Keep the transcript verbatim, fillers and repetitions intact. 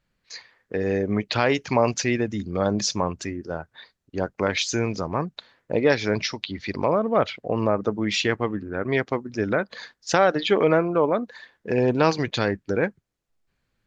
E, müteahhit mantığıyla değil, mühendis mantığıyla yaklaştığın zaman e, gerçekten çok iyi firmalar var. Onlar da bu işi yapabilirler mi? Yapabilirler. Sadece önemli olan e, Laz müteahhitlere